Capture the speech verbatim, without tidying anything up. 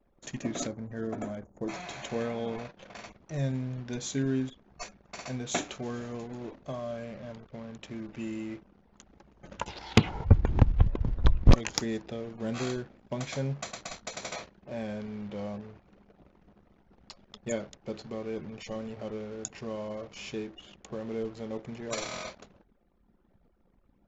T twenty-seven here with my fourth tutorial in this series. In this tutorial I am going to be going to create the render function, and um, yeah, that's about it, and showing you how to draw shapes, primitives, and OpenGL.